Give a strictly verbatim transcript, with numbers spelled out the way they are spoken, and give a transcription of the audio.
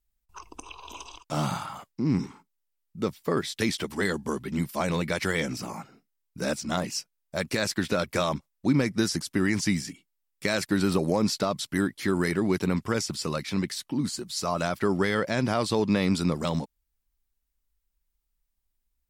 Ah, mmm. The first taste of rare bourbon you finally got your hands on. That's nice. At Caskers dot com, we make this experience easy. Caskers is a one-stop spirit curator with an impressive selection of exclusive, sought-after, rare, and household names in the realm of